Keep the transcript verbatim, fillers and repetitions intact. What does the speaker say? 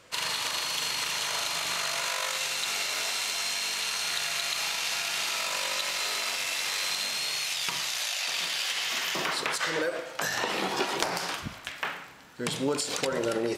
So it's coming out. There's wood supporting it underneath.